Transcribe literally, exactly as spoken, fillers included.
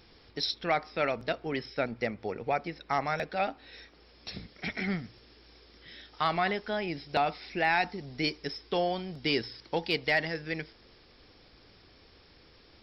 structure of the Orishan temple. What is Amalaka? Amalaka is the flat stone disc, okay, that has been